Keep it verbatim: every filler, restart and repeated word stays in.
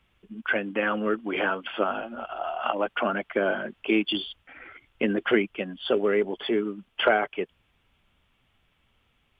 trend downward. We have uh, electronic uh, gauges in the creek, and so we're able to track it